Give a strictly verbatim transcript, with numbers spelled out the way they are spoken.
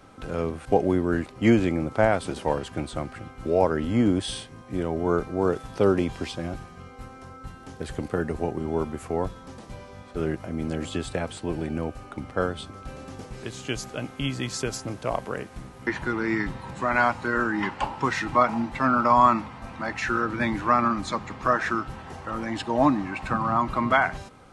of what we were using in the past as far as consumption. Water use, you know, we're, we're at thirty percent as compared to what we were before. So there, I mean, there's just absolutely no comparison. It's just an easy system to operate. Basically, you run out there, you push the button, turn it on, make sure everything's running, it's up to pressure, everything's going, you just turn around and come back.